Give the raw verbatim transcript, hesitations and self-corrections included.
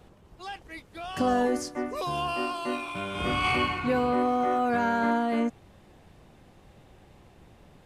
Let me go! Close your eyes.